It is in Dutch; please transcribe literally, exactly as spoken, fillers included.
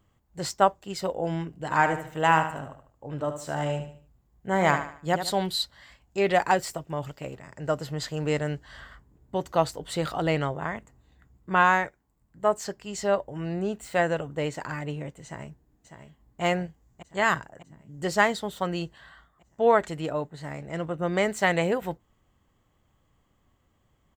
de stap kiezen om de aarde te verlaten. Omdat zij, nou ja, je hebt soms eerder uitstapmogelijkheden. En dat is misschien weer een podcast op zich alleen al waard. Maar dat ze kiezen om niet verder op deze aarde hier te zijn. En ja, er zijn soms van die poorten die open zijn. En op het moment zijn er heel veel